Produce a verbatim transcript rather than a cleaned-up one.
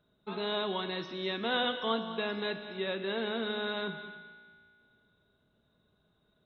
ونسي ما قدمت يداه